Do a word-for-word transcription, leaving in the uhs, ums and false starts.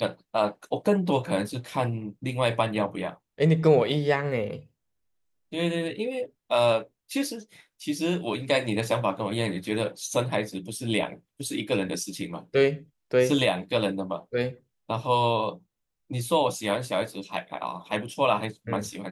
呃呃，我更多可能是看另外一半要不要。哎，你跟我一样哎。对对对，因为呃，其实其实我应该你的想法跟我一样，你觉得生孩子不是两不是一个人的事情嘛，对对是两个人的嘛。对。然后你说我喜欢小孩子还还啊还不错啦，还蛮嗯喜欢